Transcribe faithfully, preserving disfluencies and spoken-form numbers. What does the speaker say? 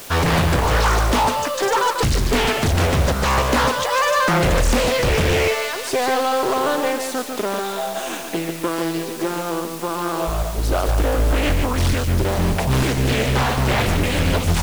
Целовались с утра и болит голова. Завтра выпущу трек и опять минус.